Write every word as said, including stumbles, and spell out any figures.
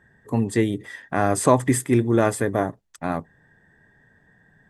যেই সফট স্কিলগুলো আছে বা